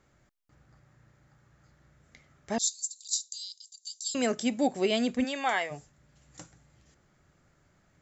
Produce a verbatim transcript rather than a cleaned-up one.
Пожалуйста, почитай, это такие мелкие буквы я не понимаю.